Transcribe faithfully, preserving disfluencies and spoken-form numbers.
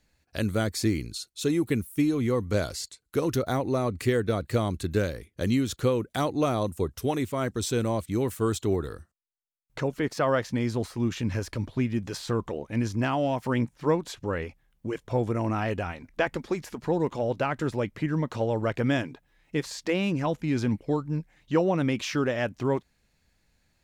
and vaccines so you can feel your best. Go to out loud care dot com today and use code OUTLOUD for twenty-five percent off your first order. Cofix R X Nasal Solution has completed the circle and is now offering throat spray with povidone iodine. That completes the protocol doctors like Peter McCullough recommend. If staying healthy is important, you'll want to make sure to add throat